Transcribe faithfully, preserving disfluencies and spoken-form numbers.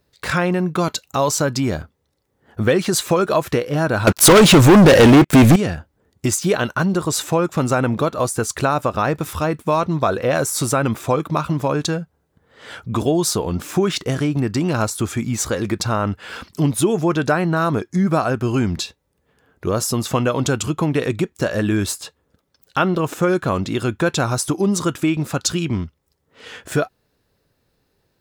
keinen Gott außer dir. Welches Volk auf der Erde hat solche Wunder erlebt wie wir? Ist je ein anderes Volk von seinem Gott aus der Sklaverei befreit worden, weil er es zu seinem Volk machen wollte? Große und furchterregende Dinge hast du für Israel getan, und so wurde dein Name überall berühmt. Du hast uns von der Unterdrückung der Ägypter erlöst. Andere Völker und ihre Götter hast du unseretwegen vertrieben. Für